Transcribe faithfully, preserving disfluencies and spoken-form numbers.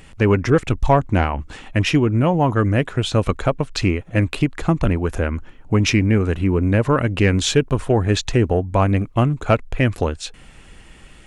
They would drift apart now, and she would no longer make herself a cup of tea and keep company with him when she knew that he would never again sit before his table binding uncut pamphlets.